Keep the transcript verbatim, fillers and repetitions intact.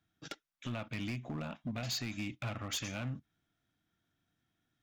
La pel·lícula va seguir arrossegant